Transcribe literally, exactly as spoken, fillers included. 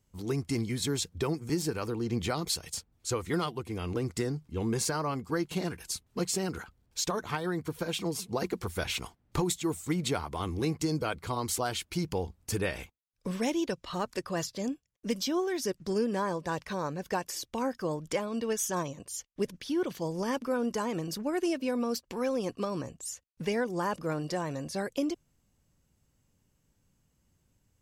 LinkedIn users don't visit other leading job sites. So if you're not looking on LinkedIn, you'll miss out on great candidates like Sandra. Start hiring professionals like a professional. Post your free job on linkedin dot com slash people today. Ready to pop the question? The jewelers at Blue Nile dot com have got sparkle down to a science with beautiful lab-grown diamonds worthy of your most brilliant moments. Their lab-grown diamonds are independent.